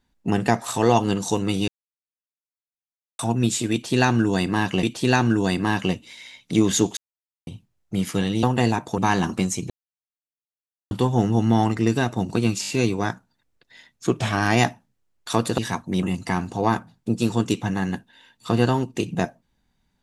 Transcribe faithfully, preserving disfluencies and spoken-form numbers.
เหมือนกับเขาหลอกเงินคนมาเยอะเขามีชีวิตที่ร่ำรวยมากเลยชีวิตที่ร่ำรวยมากเลยอยู่สุขมีเฟอร์รารี่ต้องได้รับผลบ้านหลังเป็นสิบตัวผมผมมองลึกๆอะผมก็ยังเชื่ออยู่ว่าสุดท้ายอะเขาจะต้องขับมีเวรกรรมเพราะว่าจริงๆคนติดพนันอะเขาจะต้องติดแบบ